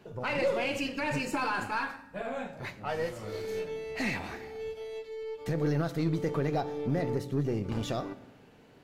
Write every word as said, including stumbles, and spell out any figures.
Haideți, băieți, intrați în sala asta. Haideți. Treburile noastre, iubite colega, merg destul de binișor.